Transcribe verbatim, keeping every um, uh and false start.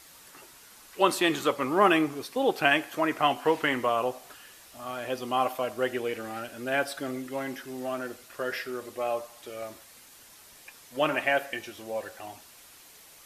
Once the engine's up and running, this little tank, twenty pound propane bottle, uh, has a modified regulator on it, and that's going, going to run at a pressure of about uh, one and a half inches of water column.